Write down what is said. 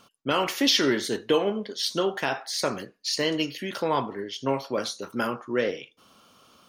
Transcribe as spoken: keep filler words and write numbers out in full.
Mount Fisher is a domed, snow-capped summit standing three kilometers northwest of Mount Ray.